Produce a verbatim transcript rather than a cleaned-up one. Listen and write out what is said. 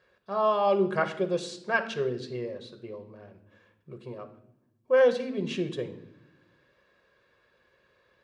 "Ah, Lukashka the Snatcher is here," said the old man, looking up. "Where has he been shooting?"